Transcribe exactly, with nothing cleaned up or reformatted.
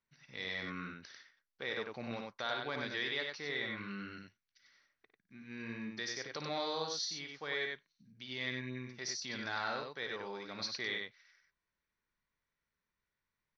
Em, pero como tal, bueno, yo diría que mm, mm, de cierto modo sí fue bien gestionado, pero digamos que